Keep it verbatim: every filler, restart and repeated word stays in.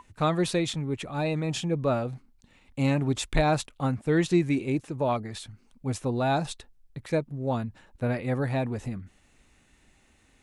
conversation which I mentioned above and which passed on Thursday the eighth of August was the last, except one, that I ever had with him.